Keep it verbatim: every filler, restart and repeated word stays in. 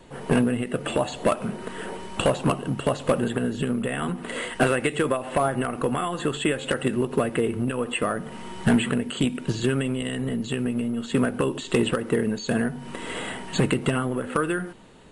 Then I'm going to hit the plus button. Plus button, plus button is going to zoom down. As I get to about five nautical miles, you'll see I start to look like a NOAA chart. I'm just going to keep zooming in and zooming in. You'll see my boat stays right there in the center. As I get down a little bit further,